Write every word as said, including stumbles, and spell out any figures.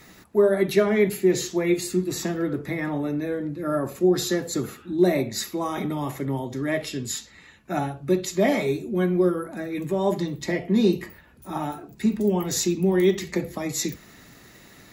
where a giant fish sways through the center of the panel, and there, there are four sets of legs flying off in all directions. Uh, but today, when we're uh, involved in technique, uh, people want to see more intricate fight sequences.